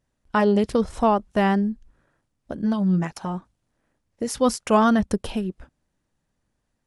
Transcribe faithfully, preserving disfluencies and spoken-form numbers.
I little thought then, but no matter. This was drawn at the cape.